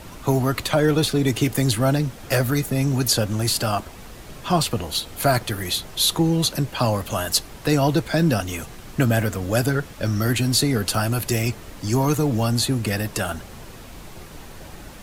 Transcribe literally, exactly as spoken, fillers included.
who work tirelessly to keep things running, everything would suddenly stop. Hospitals, factories, schools, and power plants, they all depend on you. No matter the weather, emergency, or time of day, you're the ones who get it done.